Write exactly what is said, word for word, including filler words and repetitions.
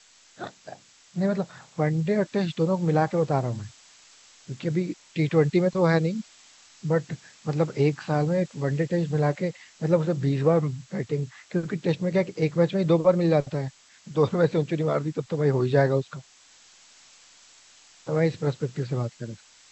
नहीं मतलब वनडे और टेस्ट दोनों को मिला के बता रहा हूँ मैं, क्योंकि अभी टी ट्वेंटी में तो है नहीं, बट मतलब एक साल में वनडे टेस्ट मिला के मतलब उसे बीस बार बैटिंग, क्योंकि टेस्ट में क्या है कि एक मैच में ही दो बार मिल जाता है, दोनों में सेंचुरी मार दी तब तो भाई हो ही जाएगा उसका। तो भाई इस पर्सपेक्टिव से बात करें।